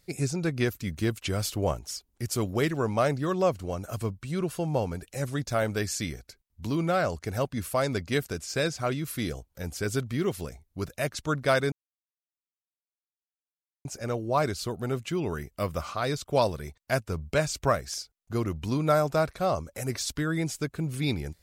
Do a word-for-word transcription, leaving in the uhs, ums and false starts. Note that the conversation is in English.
isn't a gift you give just once. It's a way to remind your loved one of a beautiful moment every time they see it. Blue Nile can help you find the gift that says how you feel and says it beautifully with expert guidance and a wide assortment of jewelry of the highest quality at the best price. Go to Blue Nile dot com and experience the convenience.